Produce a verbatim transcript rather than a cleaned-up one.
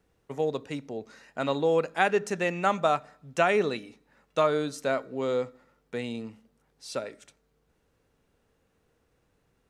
of all the people. And the Lord added to their number daily those that were being saved.